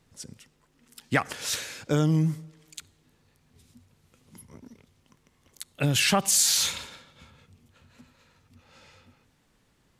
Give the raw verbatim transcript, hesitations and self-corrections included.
sind. Ja, ähm, äh, Schatz.